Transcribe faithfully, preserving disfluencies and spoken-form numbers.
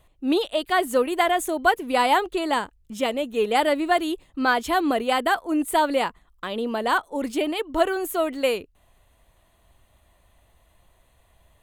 मी एका जोडीदारासोबत व्यायाम केला ज्याने गेल्या रविवारी माझ्या मर्यादा उंचावल्या आणि मला ऊर्जेने भरून सोडले.